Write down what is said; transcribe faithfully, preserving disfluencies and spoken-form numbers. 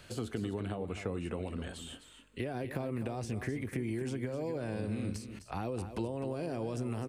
This is going to be one hell of a show you don't want to miss. Yeah, I caught him in Dawson Creek a few years ago, and I was blown away. I wasn't